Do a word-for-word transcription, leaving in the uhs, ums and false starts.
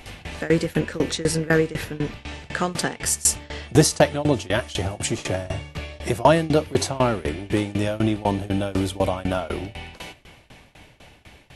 very different cultures and very different contexts. This technology actually helps you share. If I end up retiring being the only one who knows what I know,